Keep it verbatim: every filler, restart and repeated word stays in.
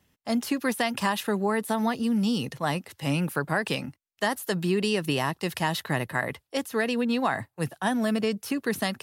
And two percent cash rewards on what you need, like paying for parking. That's the beauty of the Active Cash credit card. It's ready when you are, with unlimited two percent